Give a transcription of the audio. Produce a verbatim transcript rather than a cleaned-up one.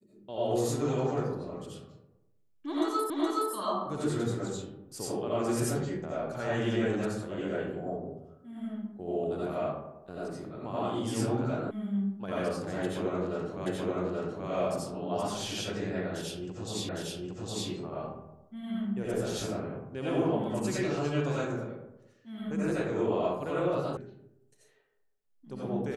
ああ、おすすめで分かれたことあるじゃん。モズ、モズか。ガチガチガチ。そう、あの、全然さっき言った帰り際に立つとか以外にも、うん、こう、なんか、なんていうか、まあ、依存かな。うん、まあ、要は体調が悪くなるとか、体調が悪くなるとか、その、まあ、出社できないから一緒にいてほしいから一緒にいてほしいとか、うん、やつはしてたのよ。でも、ぶっちゃけ初めは叩いてたのよ。うん、だけど、これは、と思って、